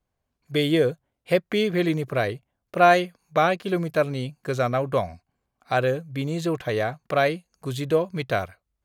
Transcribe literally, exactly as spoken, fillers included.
बेयो हैप्पी भेलिनिफ्राय प्राय बा किल'मिटारनि गोजानाव दं आरो बिनि जौथाइया प्राय गुजिद' मिटार।